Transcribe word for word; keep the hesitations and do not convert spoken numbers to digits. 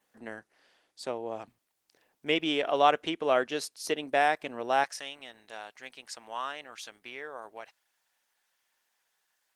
partner. So uh, maybe a lot of people are just sitting back and relaxing and uh, drinking some wine or some beer or what